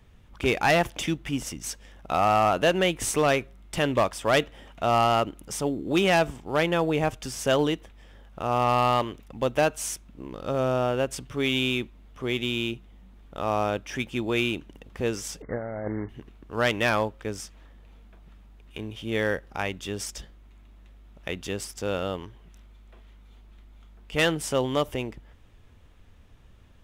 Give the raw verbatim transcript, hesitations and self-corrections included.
Okay, I have two P Cs. Uh, that makes like ten bucks, right? Uh, so we have right now we have to sell it, um, but that's uh, that's a pretty pretty uh, tricky way, because um, right now, because in here I just I just um, can sell nothing.